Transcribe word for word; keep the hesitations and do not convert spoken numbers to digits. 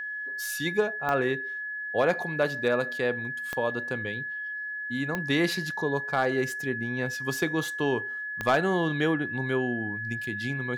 siga a Ale, olha a comunidade dela, que é muito foda também. E não deixa de colocar aí a estrelinha. Se você gostou, vai no meu, no meu LinkedIn, no meu